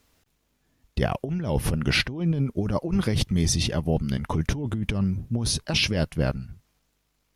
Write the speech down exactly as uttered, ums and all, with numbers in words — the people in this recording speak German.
Der Umlauf von gestohlenen oder unrechtmäßig erworbenen Kulturgütern muss erschwert werden.